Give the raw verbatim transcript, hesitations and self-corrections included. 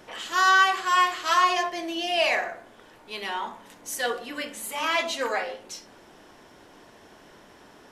high, high, high up in the air, you know. So you exaggerate.